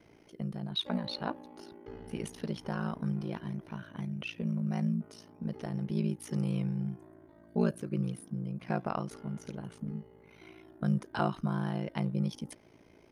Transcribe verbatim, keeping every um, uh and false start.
in deiner Schwangerschaft. Sie ist für dich da, um dir einfach einen schönen Moment mit deinem Baby zu nehmen, Ruhe zu genießen, den Körper ausruhen zu lassen und auch mal ein wenig die